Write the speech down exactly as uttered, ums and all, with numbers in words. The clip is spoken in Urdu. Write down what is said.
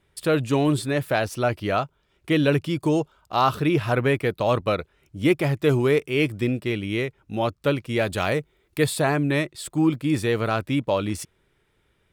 مسٹر جونز نے فیصلہ کیا کہ لڑکی کو آخری حربے کے طور پر یہ کہتے ہوئے ایک دن کے لیے معطل کیا جائے کہ سیم نے اسکول کی زیوراتی پالیسی